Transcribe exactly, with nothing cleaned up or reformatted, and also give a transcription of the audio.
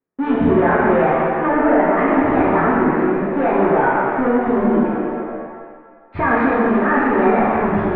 一起了解中日南印线党组织建立的中新历史。上世纪二十年代初期，